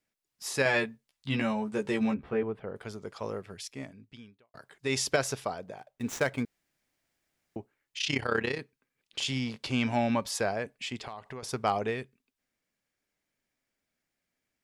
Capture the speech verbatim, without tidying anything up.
said, you know, that they wouldn't play with her because of the color of her skin being dark. They specified that. In second, she heard it. She came home upset. She talked to us about it.